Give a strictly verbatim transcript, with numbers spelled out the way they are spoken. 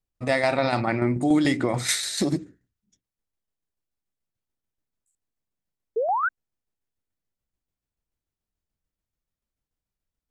Te agarra la mano en público.